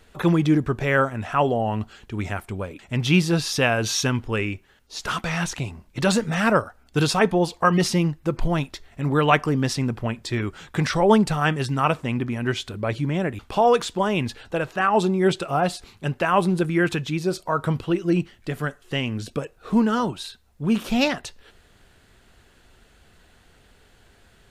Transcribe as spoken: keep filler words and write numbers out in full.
What can we do to prepare, and how long do we have to wait? And Jesus says simply, stop asking. It doesn't matter. The disciples are missing the point, and we're likely missing the point too. Controlling time is not a thing to be understood by humanity. Paul explains that a thousand years to us and thousands of years to Jesus are completely different things, but who knows? We can't.